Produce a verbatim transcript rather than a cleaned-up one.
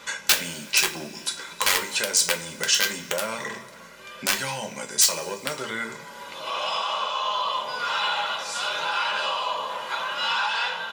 این که بود کاری که از بنی بشری بر نیامده. صلوات نداره؟